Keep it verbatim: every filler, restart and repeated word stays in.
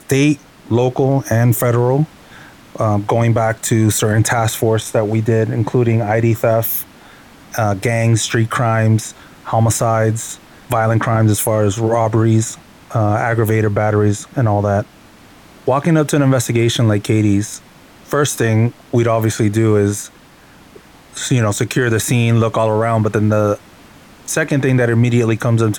state, local, and federal, um, going back to certain task force that we did, including I D theft, uh, gangs, street crimes, homicides, violent crimes as far as robberies, uh, aggravated batteries, and all that. Walking up to an investigation like Katie's, first thing we'd obviously do is, you know, secure the scene, look all around. But then the second thing that immediately comes into